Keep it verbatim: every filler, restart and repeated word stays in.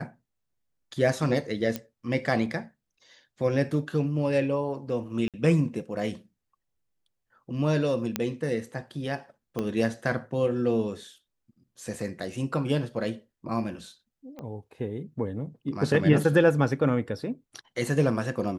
Kia Sonet, ella es mecánica. Ponle tú que un modelo dos mil veinte por ahí. Un modelo dos mil veinte de esta Kia podría estar por los sesenta y cinco millones por ahí, más o menos. Ok, bueno. Y, o Más o sea, y esta es de menos. las más económicas, ¿sí? Esa es de las más económicas.